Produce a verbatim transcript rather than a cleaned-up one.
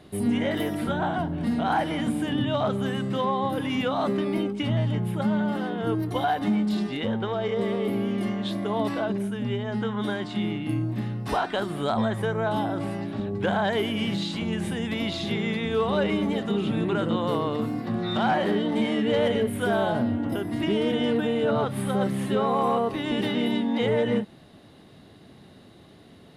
Стелится, али слезы, то льет метелица по мечте твоей, что как свет в ночи показалось раз. Да ищи, свищи, ой, не тужи, браток, аль не верится, перебьется все, перемерит.